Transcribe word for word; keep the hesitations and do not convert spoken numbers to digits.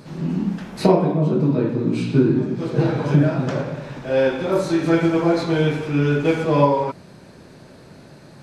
Sławek, może tutaj to już ty. To ja. Teraz zainteresowaliśmy w Defro